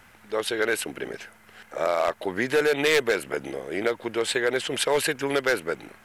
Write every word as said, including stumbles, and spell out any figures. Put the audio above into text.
До сега не сум приметил. Ако виделе, не е безбедно. Инаку до сега не сум се осетил небезбедно.